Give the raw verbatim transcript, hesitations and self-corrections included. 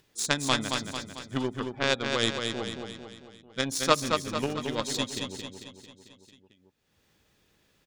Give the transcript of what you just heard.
Send my messenger, who will prepare the way before you. Then suddenly the Lord you are seeking will be.